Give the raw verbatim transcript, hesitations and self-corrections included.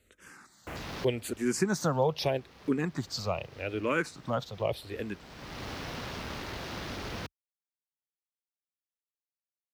Und diese Sinister Road scheint unendlich zu sein. Ja, du läufst und läufst und läufst und sie endet.